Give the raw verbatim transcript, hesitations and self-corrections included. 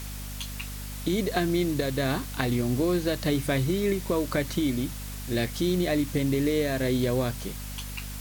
Idi Amin Dada aliongoza taifa hili kwa ukatili, lakini alipendelea raia wake.